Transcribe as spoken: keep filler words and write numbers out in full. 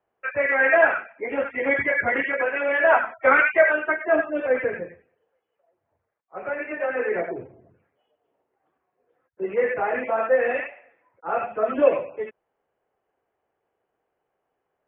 जो है ना, ये जो सीमेंट के खड़ी के बने हुए हैं ना, कांच के बन सकते हैं उसमें पैसे से, अंदर नीचे जाने देगा तू। तो ये सारी बातें आप समझो।